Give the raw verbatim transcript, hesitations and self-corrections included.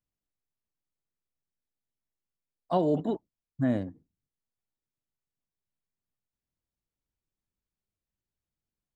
哦，我不，哎，